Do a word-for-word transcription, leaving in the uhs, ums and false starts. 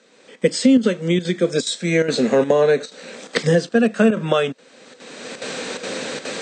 It seems like music of the spheres and harmonics has been a kind of mind